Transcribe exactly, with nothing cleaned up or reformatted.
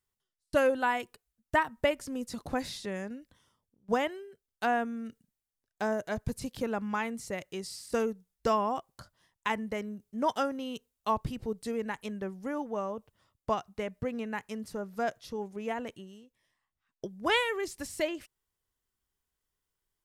So like that begs me to question when um a, a particular mindset is so dark, and then not only are people doing that in the real world, but they're bringing that into a virtual reality. Where is the safe?